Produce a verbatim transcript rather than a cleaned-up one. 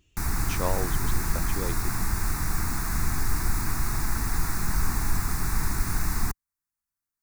Charles was infatuated.